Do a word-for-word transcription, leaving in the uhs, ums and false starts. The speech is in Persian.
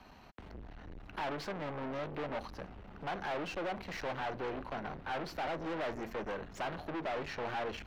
عروس نمونه دو نقطه. من عروس شدم که شوهرداری کنم. عروس فقط یه وظیفه داره، زن خوبی برای شوهرش